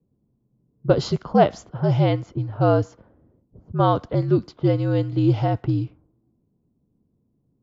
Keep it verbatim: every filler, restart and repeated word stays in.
But she clasped her hands in hers, smiled and looked genuinely happy.